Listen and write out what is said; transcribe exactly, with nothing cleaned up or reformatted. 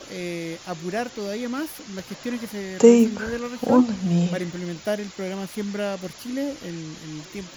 eh, apurar todavía más las gestiones que se realizan desde la región para implementar el programa Siembra por Chile en el tiempo